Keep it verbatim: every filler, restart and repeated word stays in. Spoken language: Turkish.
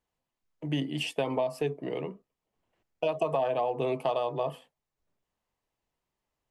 Bir işten bahsetmiyorum. Hayata dair aldığın kararlar.